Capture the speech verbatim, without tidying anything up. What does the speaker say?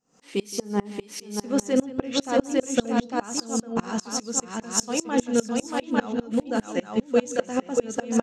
Difícil, né? Se você não prestar atenção no passo a passo, se você ficar só imaginando, só imaginando, não dá certo. Foi isso que eu tava fazendo,